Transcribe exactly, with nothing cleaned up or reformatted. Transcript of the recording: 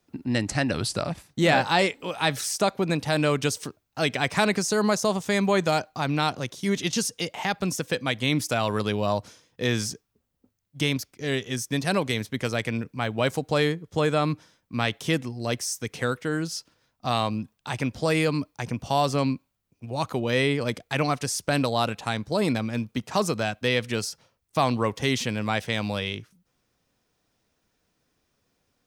Nintendo stuff. Yeah, right? I I've stuck with Nintendo just for like I kind of consider myself a fanboy. That I'm not like huge. It just it happens to fit my game style really well. Is games is Nintendo games because I can. My wife will play play them. My kid likes the characters. Um, I can play them. I can pause them, walk away. Like I don't have to spend a lot of time playing them, and because of that, they have just found rotation in my family.